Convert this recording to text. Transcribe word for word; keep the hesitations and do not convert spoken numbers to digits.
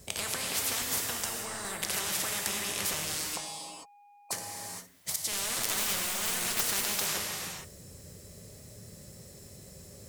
Still, I am really excited to